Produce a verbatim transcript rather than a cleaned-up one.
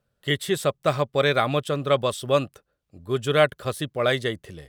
କିଛି ସପ୍ତାହ ପରେ ରାମଚନ୍ଦ୍ର ବସୱନ୍ତ ଗୁଜରାଟ ଖସି ପଳାଇଯାଇଥିଲେ ।